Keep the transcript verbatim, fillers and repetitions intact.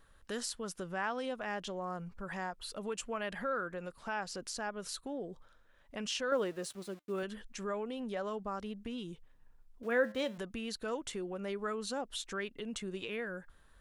This was the Valley of Ajalon, perhaps, of which one had heard in the class at Sabbath school, and surely this was a good, droning, yellow-bodied bee. Where did the bees go to when they rose up straight into the air?